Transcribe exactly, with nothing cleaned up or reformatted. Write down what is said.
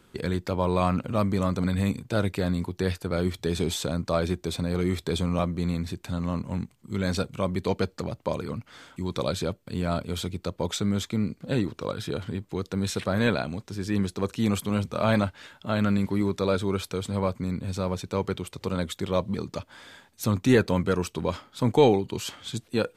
Eli tavallaan rabbilla on tämmöinen tärkeä niin kuin tehtävä yhteisöissään, tai sitten jos hän ei ole yhteisön rabbi, niin sitten hän on, on yleensä rabbit opettavat paljon juutalaisia ja jossakin tapauksessa myöskin ei-juutalaisia, riippuu, että missä päin elää. Mutta siis ihmiset ovat kiinnostuneita aina, aina niin kuin juutalaisuudesta, jos ne ovat, niin he saavat sitä opetusta todennäköisesti rabbilta. Se on tietoon perustuva, se on koulutus. Ja